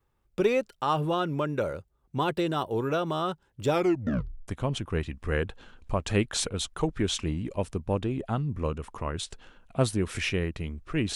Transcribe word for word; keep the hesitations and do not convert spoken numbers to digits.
પ્રેત આહ્વાન મંડળ, માટેના ઓરડામાં, જ્યારે the consecrated bread partakes as copiously of the body and blood of Christ as the officiating priest